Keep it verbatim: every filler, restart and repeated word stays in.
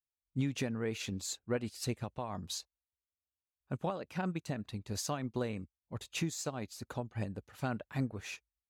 new generations ready to take up arms. And while it can be tempting to assign blame or to choose sides to comprehend the profound anguish